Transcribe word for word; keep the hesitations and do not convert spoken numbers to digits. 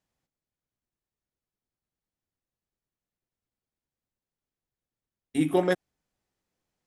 E come...